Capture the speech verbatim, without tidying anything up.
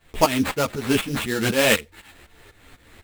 Plain suppositions here today.